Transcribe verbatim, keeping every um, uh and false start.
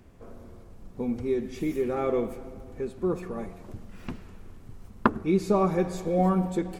whom he had cheated out of his birthright. Esau had sworn to